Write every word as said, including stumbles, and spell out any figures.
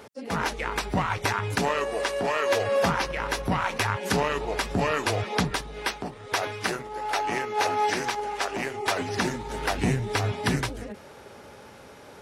Falla, falla, fuego, fuego, falla, falla, fuego, fuego. Caliente, caliente, caliente, caliente, caliente, caliente.